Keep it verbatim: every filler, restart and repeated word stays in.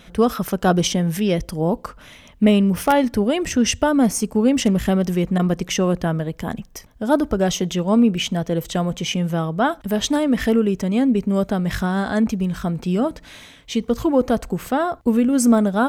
פיתוח הפקה בשם ויאט-רוק, מעין מופע אלתורים שהושפע מהסיקורים של מלחמת וייטנאם בתקשורת האמריקנית. רדו פגש את ג'רומי בשנת אלף תשע מאות שישים וארבע, והשניים החלו להתעניין בתנועות המחאה האנטי-מלחמתיות שהתפתחו באותה תקופה, ובילו זמן רב